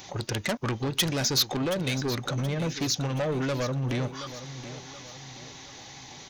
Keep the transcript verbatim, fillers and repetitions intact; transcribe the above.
கொடுத்துருக்கேன். ஒரு கோச்சிங் கிளாஸஸ்க்குள்ள நீங்க ஒரு கம்மியான ஃபீஸ் மூலமா உள்ள வர முடியும்.